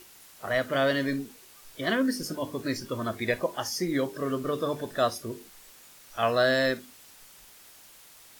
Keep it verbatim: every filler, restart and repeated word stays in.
Ale já právě nevím, já nevím, jestli jsem ochotný si toho napít, jako asi jo, pro dobro toho podcastu, ale